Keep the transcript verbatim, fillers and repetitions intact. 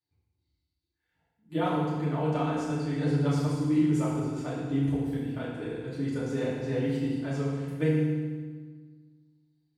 Ja, und genau da ist natürlich also das, was du eben gesagt hast, ist halt in dem Punkt, finde ich halt, äh, natürlich dann sehr sehr richtig. Also, wenn